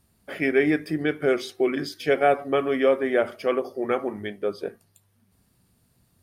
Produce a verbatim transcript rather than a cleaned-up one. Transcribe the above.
خیره تیم پرسپولیس چقدر منو یاد یخچال خونمون میندازه.